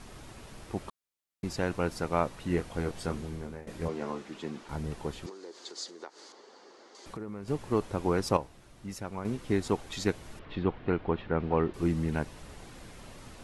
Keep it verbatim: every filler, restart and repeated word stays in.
북한 미사일 발사가 비핵화 협상 국면에 영향을 주진 않을 것임을 내비쳤습니다. 그러면서 그렇다고 해서 이 상황이 계속 지속, 지속될 것이란 걸 의미나